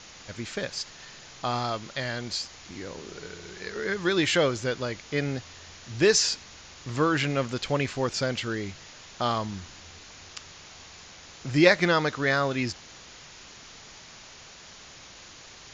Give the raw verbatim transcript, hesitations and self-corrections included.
heavy fist. Um, and, you know, it, it really shows that, like, in this version of the twenty-fourth century, um, the economic realities